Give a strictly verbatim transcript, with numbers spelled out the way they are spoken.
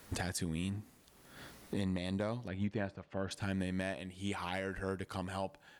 Tatooine in Mando. Like, you think that's the first time they met and he hired her to come help